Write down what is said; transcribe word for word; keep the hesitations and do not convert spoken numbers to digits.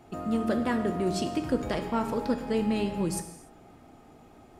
nhưng vẫn đang được điều trị tích cực tại khoa phẫu thuật gây mê hồi sức.